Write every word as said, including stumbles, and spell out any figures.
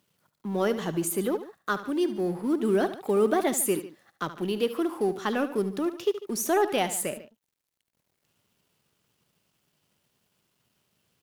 মই ভাবিছিলোঁ আপুনি বহু দূৰত ক'ৰবাত আছিল। আপুনি দেখোন সোঁফালৰ কোণটোৰ ঠিক ওচৰতে আছে।